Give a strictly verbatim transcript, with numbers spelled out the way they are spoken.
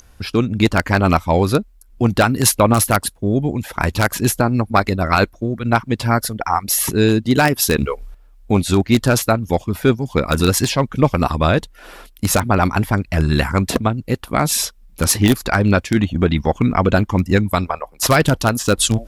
Stunden geht da keiner nach Hause. Und dann ist donnerstags Probe und freitags ist dann nochmal Generalprobe nachmittags und abends äh, die Live-Sendung. Und so geht das dann Woche für Woche. Also das ist schon Knochenarbeit. Ich sag mal, am Anfang erlernt man etwas. Das hilft einem natürlich über die Wochen, aber dann kommt irgendwann mal noch ein zweiter Tanz dazu.